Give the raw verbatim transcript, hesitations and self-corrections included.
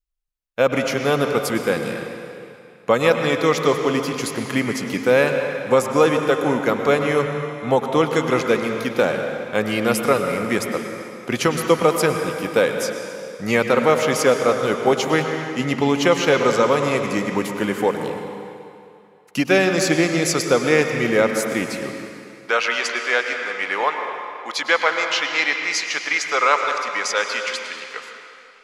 обречена на процветание. Понятно и то, что в политическом климате Китая возглавить такую компанию мог только гражданин Китая, а не иностранный инвестор, причем стопроцентный китаец, не оторвавшийся от родной почвы и не получавший образование где-нибудь в Калифорнии. В Китае население составляет миллиард с третью. Даже если ты один на миллион, у тебя по меньшей мере тысяча триста равных тебе соотечественников.